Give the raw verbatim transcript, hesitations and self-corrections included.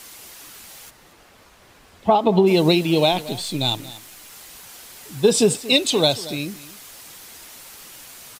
Probably a radioactive tsunami. This is interesting